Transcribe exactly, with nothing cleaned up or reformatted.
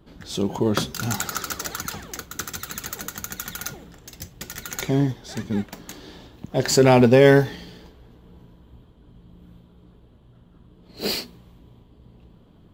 So of course, okay, so I can exit out of there.